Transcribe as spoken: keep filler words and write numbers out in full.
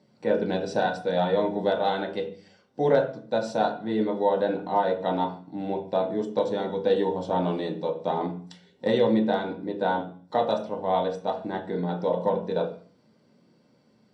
kertyneitä säästöjä on jonkun verran ainakin purettu tässä viime vuoden aikana, mutta just tosiaan kuten Juho sanoi, niin tota, ei ole mitään, mitään katastrofaalista näkymää tuolla korttida